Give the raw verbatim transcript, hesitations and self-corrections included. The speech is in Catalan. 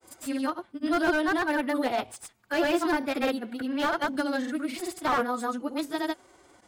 no dona per nuets, que és la matèria primera que les bruixes trauen els ulls de